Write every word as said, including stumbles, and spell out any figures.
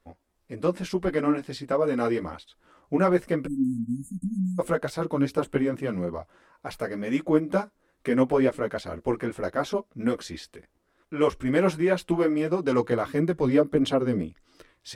Entonces supe que no necesitaba de nadie más. Una vez que emprendí a fracasar con esta experiencia nueva, hasta que me di cuenta que no podía fracasar, porque el fracaso no existe. Los primeros días tuve miedo de lo que la gente podía pensar de mí.